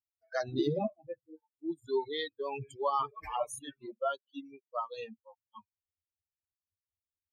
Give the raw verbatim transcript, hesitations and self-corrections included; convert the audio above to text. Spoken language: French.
Calais, vous aurez donc droit à ce débat qui nous paraît important.